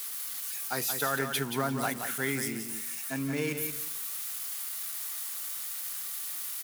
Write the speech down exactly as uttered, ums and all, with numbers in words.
I started to run like crazy and made